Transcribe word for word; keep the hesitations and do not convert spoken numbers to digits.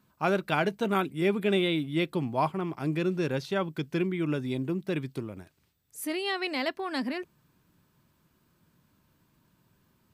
அதற்கு அடுத்த நாள் ஏவுகணையை இயக்கும் வாகனம் அங்கிருந்து ரஷ்யாவுக்கு திரும்பியுள்ளது என்றும் தெரிவித்துள்ளனர். சிரியாவின் அலெப்போ நகரில்